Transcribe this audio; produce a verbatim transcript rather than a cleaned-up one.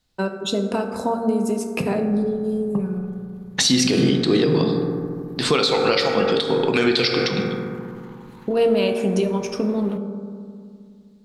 Euh, j'aime pas prendre les escaliers. euh. Si, escalier, il doit y avoir. Des fois, la, chambre- la chambre, elle peut être au au même étage que tout le monde. Ouais, mais tu déranges tout le monde.